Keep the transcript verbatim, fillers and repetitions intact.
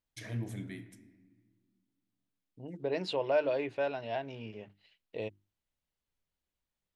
مش حلو في البيت. مم، برنس والله لؤي فعلا يعني.